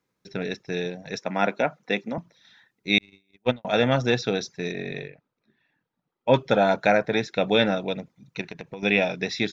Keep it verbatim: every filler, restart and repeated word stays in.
este, este- esta marca, Tecno. Y bueno, además de eso, este, otra característica buena, bueno, que, que te podría decir